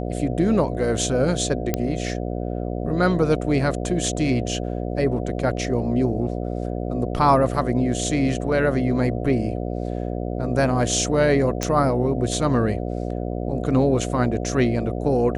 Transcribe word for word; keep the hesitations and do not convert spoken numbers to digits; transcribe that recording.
"If you do not go, sir," said De Guiche, "remember that we have two steeds able to catch your mule, and the power of having you seized wherever you may be, and then I swear your trial will be summary. One can always find a tree and a cord